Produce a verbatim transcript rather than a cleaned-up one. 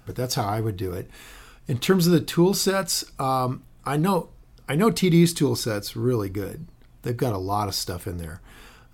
But that's how I would do it. In terms of the tool sets, um, I know I know T D's tool set's really good. They've got a lot of stuff in there.